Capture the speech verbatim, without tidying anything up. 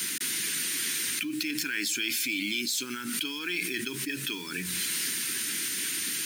Tutti e tre i suoi figli sono attori e doppiatori.